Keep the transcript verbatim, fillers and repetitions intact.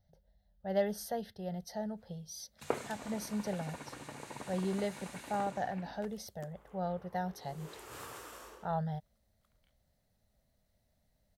where there is safety and eternal peace, happiness and delight, where you live with the Father and the Holy Spirit, world without end. Amen.